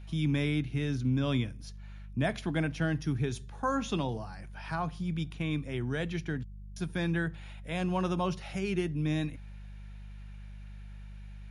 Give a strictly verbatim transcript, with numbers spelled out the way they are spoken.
he made his millions. Next, we're going to turn to his personal life, how he became a registered sex offender and one of the most hated men.